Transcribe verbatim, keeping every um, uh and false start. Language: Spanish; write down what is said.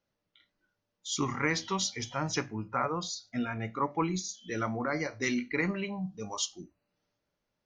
Sus restos están sepultados en la Necrópolis de la Muralla del Kremlin de Moscú.